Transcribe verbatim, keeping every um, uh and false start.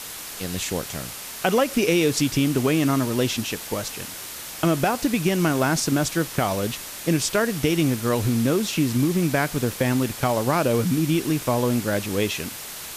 in the short term. I'd like the A O C team to weigh in on a relationship question. I'm about to begin my last semester of college and have started dating a girl who knows she is moving back with her family to Colorado immediately following graduation.